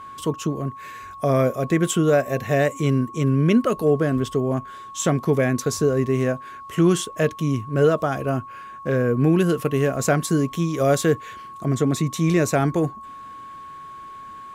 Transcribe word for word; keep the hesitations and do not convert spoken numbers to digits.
strukturen. Og, og det betyder at have en, en mindre gruppe af investorer, som kunne være interesseret i det her, plus at give medarbejdere øh, mulighed for det her, og samtidig give også, om man så må sige, Geely og Sampo